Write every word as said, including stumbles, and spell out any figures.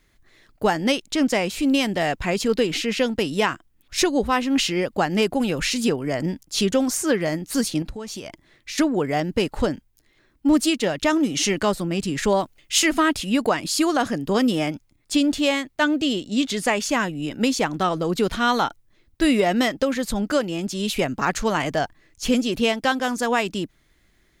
馆内正在训练的排球队师生被压。事故发生时，馆内共有十九人，其中四人自行脱险，十五人被困。目击者张女士告诉媒体说，事发体育馆修了很多年，今天当地一直在下雨，没想到楼就塌了。队员们都是从各年级选拔出来的，前几天刚刚在外地